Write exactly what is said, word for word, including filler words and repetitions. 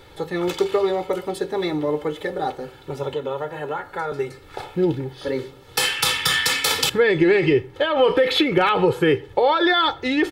Só tem outro problema pode acontecer também, a mola pode quebrar, tá? Mas se ela quebrar, ela vai carregar a cara dele. Meu Deus. Peraí. Vem aqui, vem aqui. Eu vou ter que xingar você. Olha isso.